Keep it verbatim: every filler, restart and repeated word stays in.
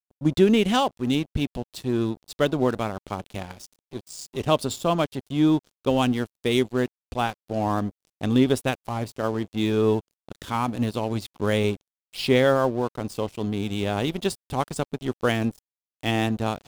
we do need help. We need people to spread the word about our podcast. It's It helps us so much if you go on your favorite platform and leave us that five-star review. A comment is always great. Share our work on social media. Even just talk us up with your friends and uh,